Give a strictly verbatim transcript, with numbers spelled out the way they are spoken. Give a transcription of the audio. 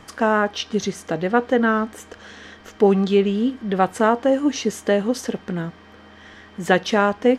čtyři sta devatenáct v pondělí dvacátého šestého srpna. Začátek